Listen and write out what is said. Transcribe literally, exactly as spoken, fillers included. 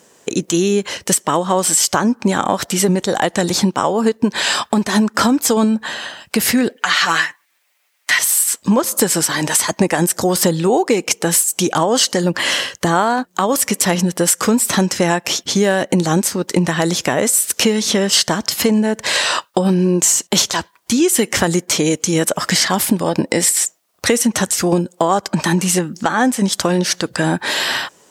Idee des Bauhauses standen ja auch diese mittelalterlichen Bauhütten. Und dann kommt so ein Gefühl, aha, das musste so sein. Das hat eine ganz große Logik, dass die Ausstellung da ausgezeichnetes Kunsthandwerk hier in Landshut in der Heiliggeistkirche stattfindet. Und ich glaube, diese Qualität, die jetzt auch geschaffen worden ist, Präsentation, Ort und dann diese wahnsinnig tollen Stücke,